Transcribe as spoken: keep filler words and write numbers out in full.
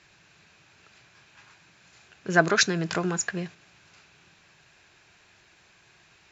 заброшенное метро в москве